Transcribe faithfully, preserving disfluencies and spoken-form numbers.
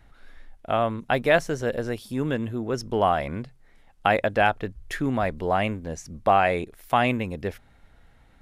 Um, I guess as a as a human who was blind, I adapted to my blindness by finding a different